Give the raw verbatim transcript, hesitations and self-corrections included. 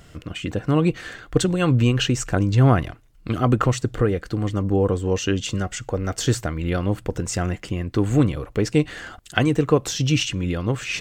technologii potrzebują większej skali działania. Aby koszty projektu można było rozłożyć na przykład na trzysta milionów potencjalnych klientów w Unii Europejskiej, a nie tylko trzydzieści milionów